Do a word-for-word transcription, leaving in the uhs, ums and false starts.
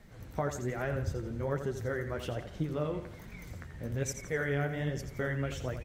parts of the island. So the north is very much like Hilo, and this area I'm in is very much like